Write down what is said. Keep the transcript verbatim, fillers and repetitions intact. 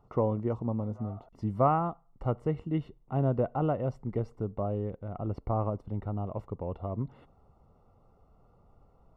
Crawl, wie auch immer man es nennt. Sie war tatsächlich einer der allerersten Gäste bei äh, Alles Paare, als wir den Kanal aufgebaut haben.